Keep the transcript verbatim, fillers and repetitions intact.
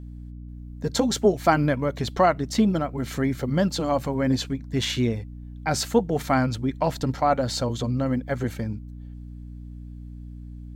The TalkSport Fan Network is proudly teaming up with Free for Mental Health Awareness Week this year. As football fans, we often pride ourselves on knowing everything.